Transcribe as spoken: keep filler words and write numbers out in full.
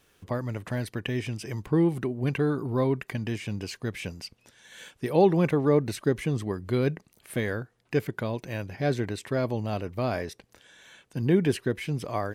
Department of Transportation's improved winter road condition descriptions. The old winter road descriptions were good, fair, difficult, and hazardous travel not advised. The new descriptions are